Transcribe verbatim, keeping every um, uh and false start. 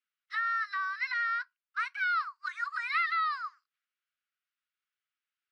啦啦啦啦！馒头，我又回来喽！